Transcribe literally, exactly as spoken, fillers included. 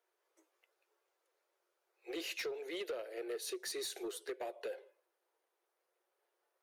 Nicht schon wieder eine Sexismusdebatte!